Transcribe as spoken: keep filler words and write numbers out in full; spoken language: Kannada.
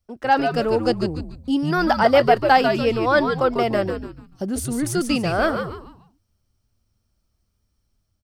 ಸಾಂಕ್ರಾಮಿಕ ರೋಗದ್ದು ಇನ್ನೊಂದ್ ಅಲೆ ಬರ್ತಾ ಇದೆಯೇನೋ ಅನ್ಕೊಂಡೆ ನಾನು. ಅದು ಸುಳ್ ಸುದ್ದಿನಾ?